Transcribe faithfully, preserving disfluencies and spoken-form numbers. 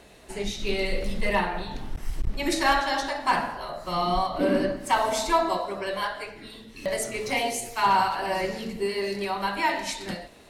Jesteście liderami. Nie myślałam, że aż tak bardzo, bo y, całościowo problematyki bezpieczeństwa y, nigdy nie omawialiśmy.